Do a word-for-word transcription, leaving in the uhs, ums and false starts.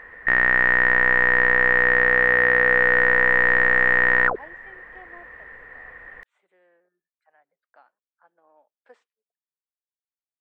配線系もあったりとかするじゃないですか。あのプス